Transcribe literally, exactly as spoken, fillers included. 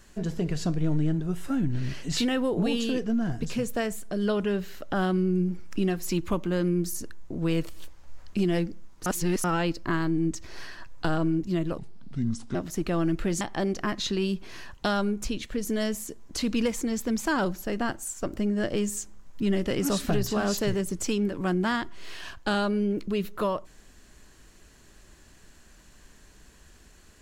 To think of somebody on the end of a phone. And it's Do you know what more we? To it than that, because there's a lot of, um, you know, obviously problems with, you know, suicide and, um, you know, a lot of things obviously go on in prison, and actually um, teach prisoners to be listeners themselves. So that's something that is, you know, that is that's offered fantastic. As well. So there's a team that run that. Um, we've got